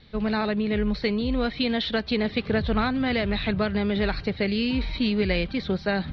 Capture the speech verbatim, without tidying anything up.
يوم العالمي للمسنين، وفي نشرتنا فكرة عن ملامح البرنامج الاحتفالي في ولاية سوسة.